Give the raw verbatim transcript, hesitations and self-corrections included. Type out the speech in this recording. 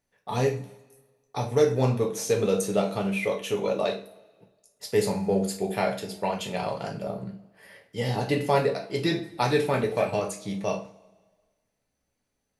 I've I've read one book similar to that kind of structure where like it's based on multiple characters branching out and um yeah, I did find it it did I did find it quite hard to keep up.